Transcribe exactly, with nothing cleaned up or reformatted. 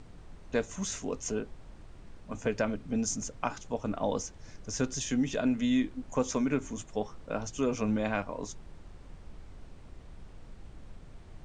der Fußwurzel und fällt damit mindestens acht Wochen aus. Das hört sich für mich an wie kurz vor Mittelfußbruch. Hast du da schon mehr heraus?